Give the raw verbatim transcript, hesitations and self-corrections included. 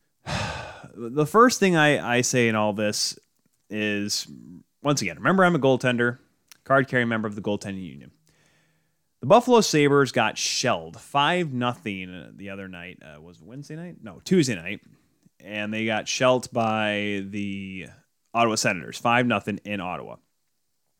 The first thing I, I say in all this is, once again, remember I'm a goaltender, card-carrying member of the goaltending union. The Buffalo Sabres got shelled five nothing the other night. Uh, was it Wednesday night? No, Tuesday night. And they got shelled by the Ottawa Senators, five nothing in Ottawa.